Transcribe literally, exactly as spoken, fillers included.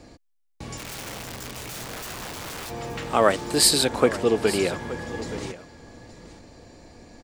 Alright, this is a quick little video.